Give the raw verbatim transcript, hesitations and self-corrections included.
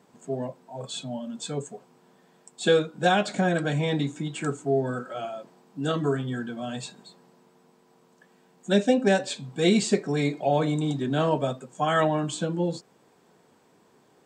for so on and so forth. So that's kind of a handy feature for uh, numbering your devices. And I think that's basically all you need to know about the fire alarm symbols.